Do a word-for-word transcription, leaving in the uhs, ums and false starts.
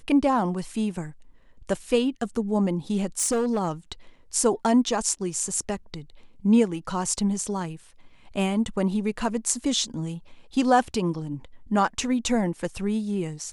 stricken down with fever. The fate of the woman he had so loved, so unjustly suspected, nearly cost him his life, and when he recovered sufficiently, he left England, not to return for three years,